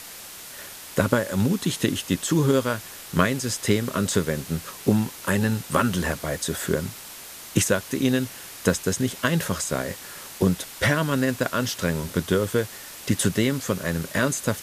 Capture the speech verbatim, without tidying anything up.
Dabei ermutigte ich die Zuhörer, mein System anzuwenden, um einen Wandel herbeizuführen. Ich sagte ihnen, dass das nicht einfach sei und permanente Anstrengung bedürfe, die zudem von einem ernsthaft